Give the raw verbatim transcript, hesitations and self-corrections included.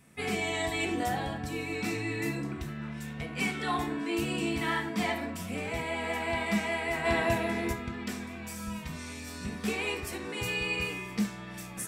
Really loved you, and it don't mean I never cared. You gave to me